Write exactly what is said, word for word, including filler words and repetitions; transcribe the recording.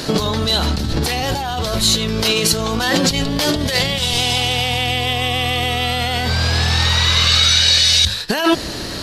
보며 대답 없이 미소만 짓는데